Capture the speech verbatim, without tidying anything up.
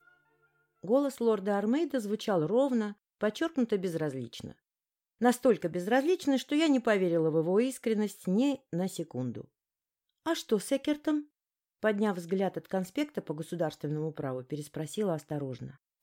Голос лорда Армейда звучал ровно, подчеркнуто безразлично. Настолько безразлично, что я не поверила в его искренность ни на секунду. — А что с Эккертом? — подняв взгляд от конспекта по государственному праву, переспросила осторожно.